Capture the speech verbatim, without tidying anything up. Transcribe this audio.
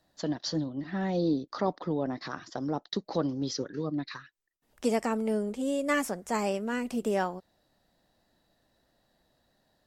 สนับสนุนให้ครอบครัวนะคะสำหรับทุกคนมีส่วนร่วมนะคะกิจกรรมหนึ่งที่น่าสนใจมากทีเดียว